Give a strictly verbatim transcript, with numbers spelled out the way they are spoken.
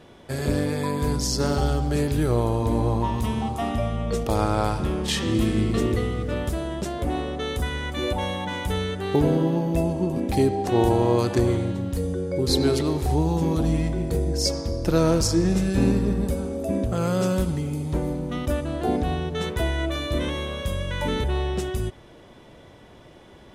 És a melhor parte, o que podem os meus louvores trazer a mim.